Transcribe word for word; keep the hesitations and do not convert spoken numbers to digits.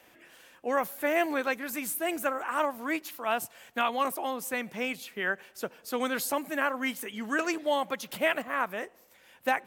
or a family. Like there's these things that are out of reach for us. Now I want us all on the same page here. So, so when there's something out of reach that you really want, but you can't have it, that